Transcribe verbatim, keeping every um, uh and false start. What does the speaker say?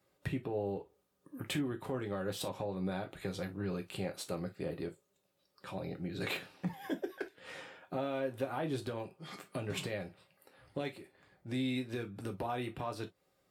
people, two recording artists, I'll call them that because I really can't stomach the idea of calling it music, uh, that I just don't understand. Like the, the, the body posit-